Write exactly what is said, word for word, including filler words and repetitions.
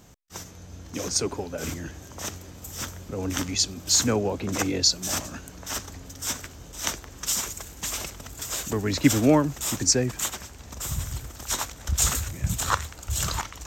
Yo, it's so cold out here. But I want to give you some snow walking A S M R. Everybody's keeping warm, keeping safe.